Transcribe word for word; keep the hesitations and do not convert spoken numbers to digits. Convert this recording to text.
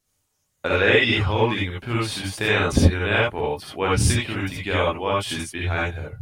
A lady holding a precious dance in an airport while security guard watches behind her.